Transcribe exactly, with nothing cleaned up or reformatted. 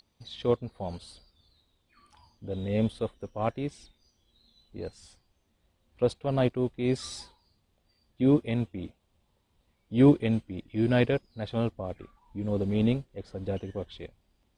shortened forms. The names of the parties, yes. First one I took is U N P. U N P, United National Party. You know the meaning, Eksath Jathika Paksha.